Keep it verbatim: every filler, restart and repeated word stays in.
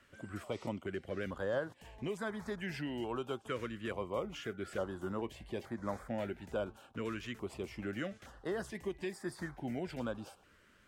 beaucoup plus fréquentes que les problèmes réels. Nos invités du jour, le docteur Olivier Revol, chef de service de neuropsychiatrie de l'enfant à l'hôpital neurologique au C H U de Lyon, et à ses côtés, Cécile Coumeau, journaliste